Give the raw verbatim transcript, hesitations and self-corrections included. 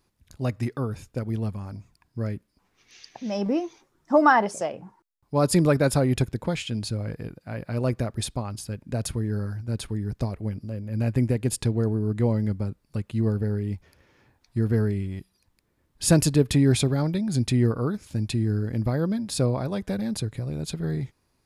like the earth that we live on, right? Maybe. Who am I to say? Well, it seems like that's how you took the question. So I, I, I like that response, that that's where your, that's where your thought went. And, and I think that gets to where we were going about, like, you are very, you're very sensitive to your surroundings and to your earth and to your environment. So I like that answer, Kelly. That's a very,